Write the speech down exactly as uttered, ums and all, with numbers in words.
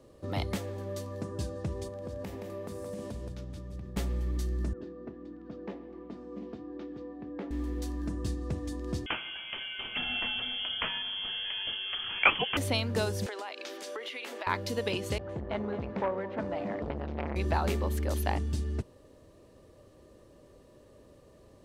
Man. The same goes for life. Retreating back to the basics and moving forward from there is a very valuable skill set.